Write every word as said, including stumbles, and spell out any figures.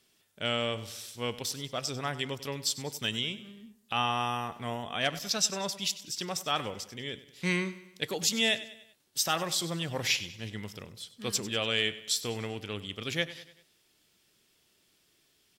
v posledních pár sezónách Game of Thrones moc není. A, no, a já bych to třeba srovnal spíš s těma Star Wars, kterými, hmm. jako upřímně, Star Wars jsou za mě horší než Game of Thrones. To, co udělali s tou novou trilogií, protože